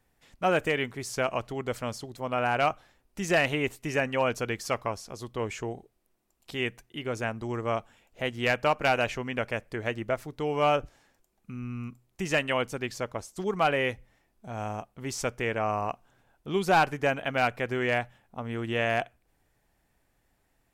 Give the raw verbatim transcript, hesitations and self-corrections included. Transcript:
Na de térjünk vissza a Tour de France útvonalára. tizenhét-tizennyolcadik szakasz az utolsó két igazán durva hegyi etap, ráadásul mind a kettő hegyi befutóval. tizennyolcadik szakasz Tourmalet, visszatér a Luzardiden emelkedője, ami ugye